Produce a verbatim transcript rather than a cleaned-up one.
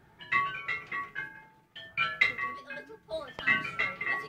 A little pull and hand stroke. Let